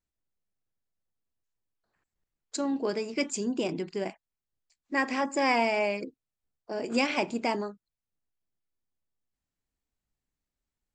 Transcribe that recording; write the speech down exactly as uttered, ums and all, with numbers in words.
中国的一个景点，对不对？那它在呃沿海地带吗？